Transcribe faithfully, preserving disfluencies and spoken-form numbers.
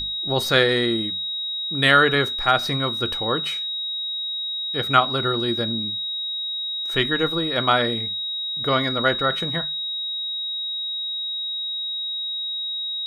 we'll say, narrative passing of the torch. If not literally, then figuratively. Am I going in the right direction here?